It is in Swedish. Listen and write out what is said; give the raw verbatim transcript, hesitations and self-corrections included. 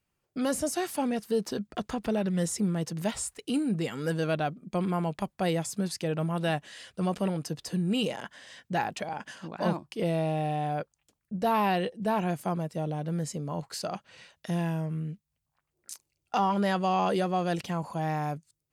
Men sen så har jag för mig att, vi typ, att pappa lärde mig simma i typ Västindien när vi var där. Mamma och pappa är jazzmusikare. De, hade, de var på någon typ turné där tror jag. Wow. Och eh, där, där har jag för mig att jag lärde mig simma också. Um, ja, när jag var, jag var väl kanske